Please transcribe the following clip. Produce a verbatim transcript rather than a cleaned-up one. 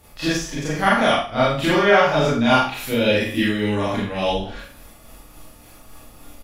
just, it's a cracker. Um, Julia has a knack for ethereal rock and roll.